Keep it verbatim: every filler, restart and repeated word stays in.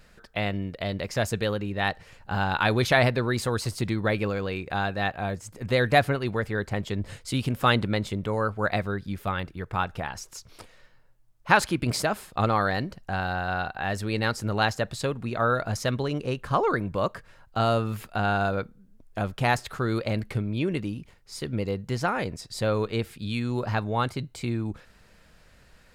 and and accessibility that uh, I wish I had the resources to do regularly, uh, that uh, they're definitely worth your attention. So you can find Dimension Door wherever you find your podcasts. Housekeeping stuff on our end. Uh, as we announced in the last episode, we are assembling a coloring book of uh, of cast, crew, and community submitted designs. So if you have wanted to